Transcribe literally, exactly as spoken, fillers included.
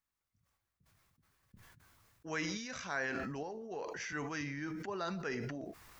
韦伊海罗沃是位于波兰北部